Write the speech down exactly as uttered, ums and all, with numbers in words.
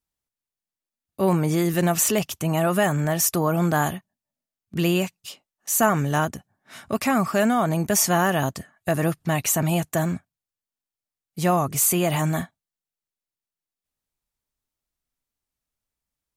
Omgiven av släktingar och vänner står hon där, blek, samlad och kanske en aning besvärad över uppmärksamheten. Jag ser henne.